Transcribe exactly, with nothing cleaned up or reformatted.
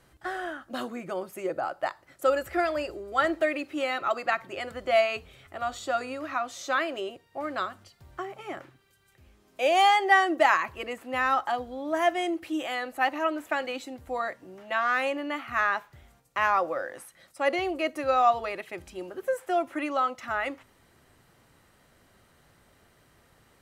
But we gonna see about that. So it is currently one thirty p m I'll be back at the end of the day and I'll show you how shiny or not I am. And I'm back. It is now eleven p m So I've had on this foundation for nine and a half hours. So I didn't get to go all the way to fifteen, but this is still a pretty long time.